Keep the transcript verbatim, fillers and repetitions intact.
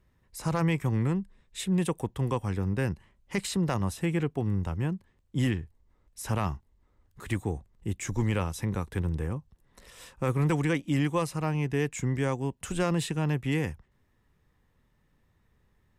사람이 겪는 심리적 고통과 관련된 핵심 단어 세 개를 뽑는다면 일, 사랑, 그리고 이 죽음이라 생각되는데요. 아, 그런데 우리가 일과 사랑에 대해 준비하고 투자하는 시간에 비해